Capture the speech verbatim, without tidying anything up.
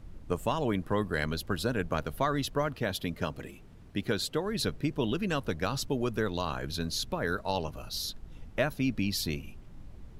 The following program is presented by the Far East Broadcasting Company because stories of people living out the gospel with their lives inspire all of us. F E B C.